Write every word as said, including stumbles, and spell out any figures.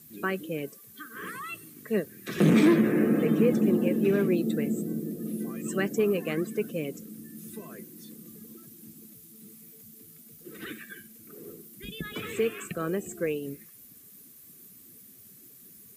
Bye, kid. K. The kid can give you a retwist. Sweating against a kid. Six gonna scream.